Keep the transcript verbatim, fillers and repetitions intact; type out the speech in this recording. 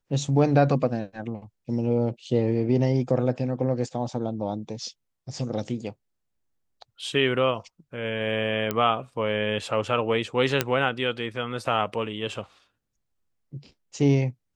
Es un buen dato para tenerlo, que, me lo- que viene ahí correlacionado con lo que estábamos hablando antes, hace un ratillo. Sí, bro. Eh, va, pues a usar Waze. Waze es buena, tío. Te dice dónde está la poli y eso. Sí,